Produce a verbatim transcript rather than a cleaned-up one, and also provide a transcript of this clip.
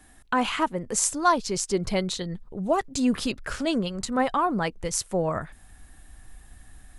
I haven't the slightest intention. What do you keep clinging to my arm like this for?